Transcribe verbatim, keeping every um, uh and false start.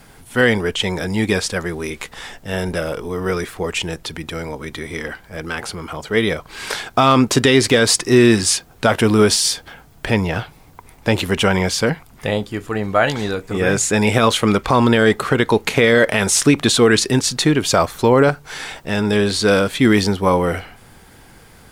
Very enriching, a new guest every week, and uh, we're really fortunate to be doing what we do here at Maximum Health Radio. Um, today's guest is Doctor Luis Pena. Thank you for joining us, sir. Thank you for inviting me, Doctor Yes, Ray. And he hails from the Pulmonary Critical Care and Sleep Disorders Institute of South Florida. And there's a few reasons why we're